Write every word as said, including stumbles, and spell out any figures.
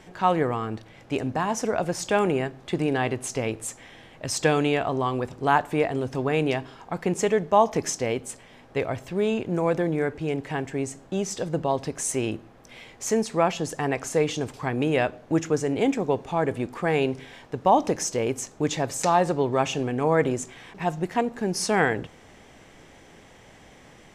Kaljurand, the ambassador of Estonia to the United States. Estonia, along with Latvia and Lithuania, are considered Baltic states. They are three northern European countries east of the Baltic Sea. Since Russia's annexation of Crimea, which was an integral part of Ukraine, the Baltic states, which have sizable Russian minorities, have become concerned